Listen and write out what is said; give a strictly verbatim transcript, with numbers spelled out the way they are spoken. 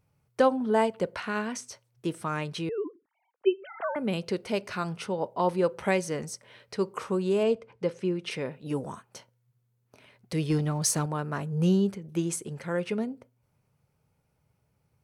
Don't let the past define you. Determine to take control of your present to create the future you want. Do you know someone might need this encouragement?